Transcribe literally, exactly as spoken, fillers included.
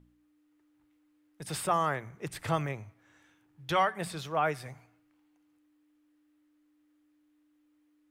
It's a sign. It's coming. Darkness is rising.